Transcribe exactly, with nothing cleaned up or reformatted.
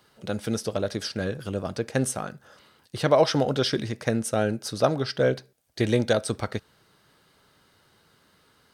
Und dann findest du relativ schnell relevante Kennzahlen. Ich habe auch schon mal unterschiedliche Kennzahlen zusammengestellt. Den Link dazu packe ich